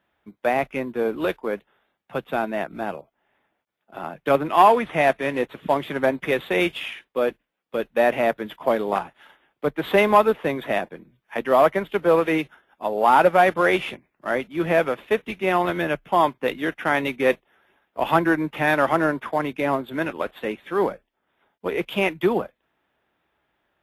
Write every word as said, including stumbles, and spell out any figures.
back into liquid puts on that metal. Uh, doesn't always happen. It's a function of N P S H, but, but that happens quite a lot. But the same other things happen. Hydraulic instability, a lot of vibration, right? You have a fifty gallon a minute pump that you're trying to get one hundred ten or one hundred twenty gallons a minute, let's say, through it. Well, it can't do it.